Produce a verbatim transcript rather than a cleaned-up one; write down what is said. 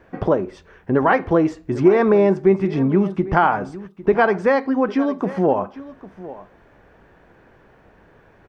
place. And the right place is Yeah Man's Vintage and Used Guitars. They got exactly what you're looking for.